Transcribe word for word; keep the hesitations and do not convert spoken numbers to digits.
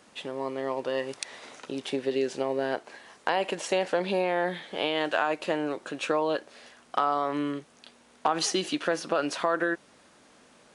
I'm on there all day, YouTube videos and all that. I can stand from here and I can control it. Um, obviously, if you press the buttons harder,